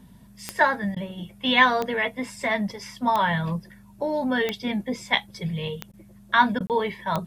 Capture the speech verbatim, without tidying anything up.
Suddenly the elder at the centre smiled, almost imperceptibly, and the boy felt